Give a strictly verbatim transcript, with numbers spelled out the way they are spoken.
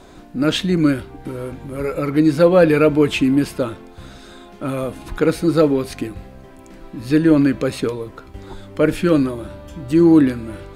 Нашли мы, организовали рабочие места в Краснозаводске, Зеленый поселок, Парфеново, Диулино,